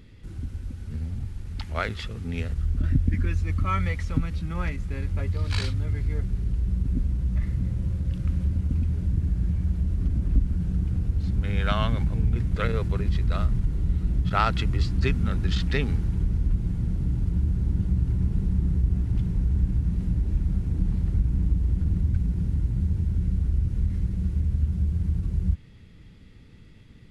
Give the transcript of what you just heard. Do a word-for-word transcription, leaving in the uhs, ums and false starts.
Why so near? Because the car makes so much noise that if I don't, they'll never hear. Smirang bhangitraya paricita sachi vistirna drishtim.